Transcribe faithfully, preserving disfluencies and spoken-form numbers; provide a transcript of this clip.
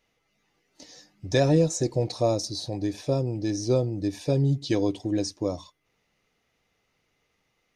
Derrière ces contrats, ce sont des femmes, des hommes, des familles qui retrouvent l'espoir.